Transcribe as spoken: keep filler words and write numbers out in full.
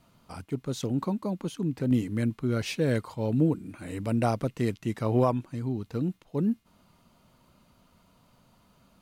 จุดประสงค์ของกองประชุมเทื่อนี้แม่นเพื่อแชร์ข้อมูลให้บรรดาประเทศที่เข้าร่วมให้รู้ถึงผล